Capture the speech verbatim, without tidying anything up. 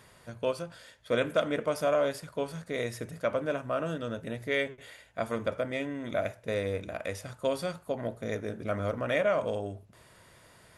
Esas cosas. Suelen también pasar a veces cosas que se te escapan de las manos en donde tienes que afrontar también la, este, la- esas cosas como que de, de la mejor manera o